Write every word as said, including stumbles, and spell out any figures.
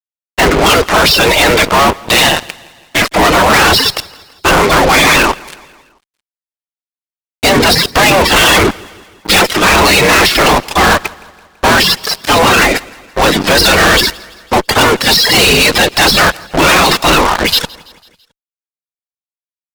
and one person in the group dead before the rest found their way out. In the springtime, Death Valley National Park bursts to life with visitors who come to see the desert wildflowers.